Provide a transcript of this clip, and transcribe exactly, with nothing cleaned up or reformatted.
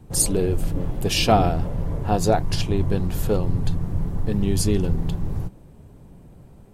Live, The Shire, has actually been filmed in New Zealand.